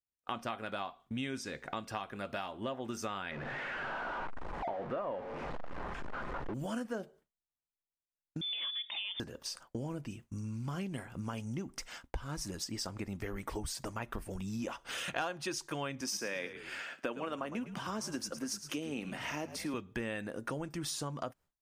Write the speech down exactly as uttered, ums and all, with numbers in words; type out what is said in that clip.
I'm talking about music. I'm talking about level design. Although, one of the positives, one of the minor, minute positives, yes, I'm getting very close to the microphone, yeah. I'm just going to say that one of the minute positives of this game had to have been going through some of